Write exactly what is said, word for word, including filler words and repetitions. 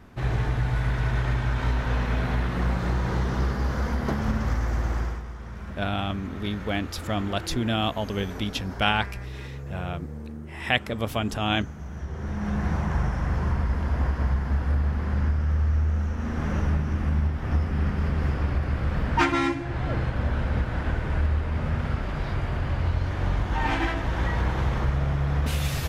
Um, we went from La Tuna all the way to the beach and back. Um, heck of a fun time.